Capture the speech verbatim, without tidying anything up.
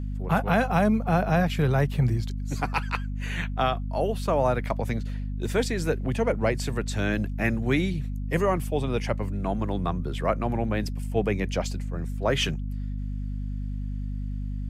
For what I, I, I'm, I actually like him these days. uh, also, I'll add a couple of things. The first is that we talk about rates of return, and we everyone falls into the trap of nominal numbers, right? Nominal means before being adjusted for inflation.